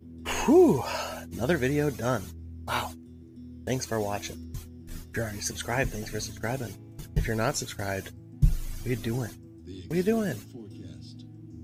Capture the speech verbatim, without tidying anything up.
Whew, another video done. Wow. Thanks for watching. If you're already subscribed, thanks for subscribing. If you're not subscribed, what are you doing? What are you doing?